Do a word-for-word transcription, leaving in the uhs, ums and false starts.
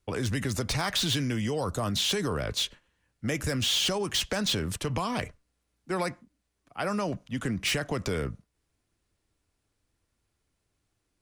is because the taxes in New York on cigarettes make them so expensive to buy. They're like, I don't know, you can check what the